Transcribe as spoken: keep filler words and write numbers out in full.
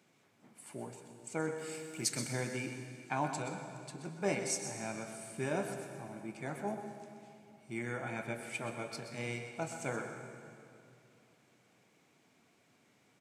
fourth, and third. Please compare the alto to the bass. I have a fifth. I want to be careful. Here I have F sharp up to A, a third.